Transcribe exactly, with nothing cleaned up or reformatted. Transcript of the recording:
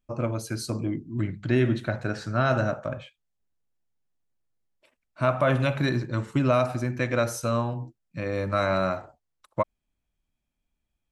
para você sobre o emprego de carteira assinada, rapaz. Rapaz, não acredito. Eu fui lá, fiz a integração é, na